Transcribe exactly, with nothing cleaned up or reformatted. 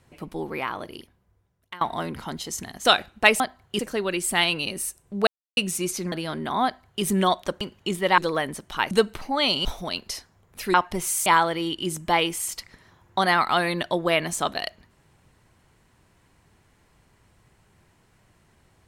inescapable reality, our own consciousness. So basically what he's saying is whether we exist in reality or not is not the point, is that our the lens of Pisces. The point, point through our personality is based on our own awareness of it.